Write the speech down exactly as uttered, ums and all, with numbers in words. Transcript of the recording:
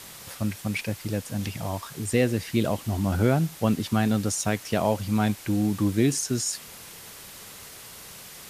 von, von Steffi letztendlich auch sehr, sehr viel auch nochmal hören. Und ich meine, und das zeigt ja auch, ich meine, du, du willst es